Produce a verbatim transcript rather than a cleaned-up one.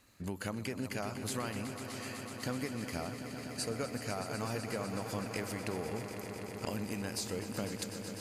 We'll come and get in the car. It was raining. Come and get in the car. So I got in the car and I had to go and knock on every door in that street, maybe